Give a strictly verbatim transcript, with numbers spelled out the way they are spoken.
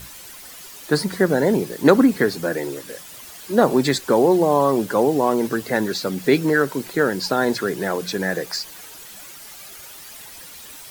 Doesn't care about any of it. Nobody cares about any of it. No, we just go along, we go along and pretend there's some big miracle cure in science right now with genetics.